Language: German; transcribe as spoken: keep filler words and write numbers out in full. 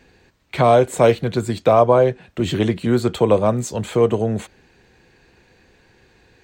Karl zeichnete sich dabei durch religiöse Toleranz und Förderung